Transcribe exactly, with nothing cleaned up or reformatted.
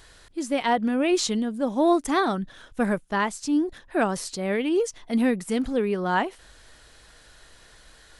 is the admiration of the whole town for her fasting, her austerities, and her exemplary life.